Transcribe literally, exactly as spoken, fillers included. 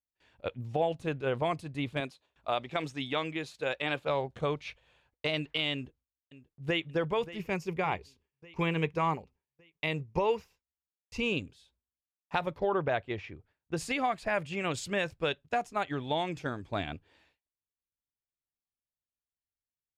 uh, vaulted, uh, vaunted defense, uh, becomes the youngest uh, N F L coach, and and they they're both they, defensive guys, they, Quinn and McDonald, and both teams have a quarterback issue. The Seahawks have Geno Smith, but that's not your long-term plan.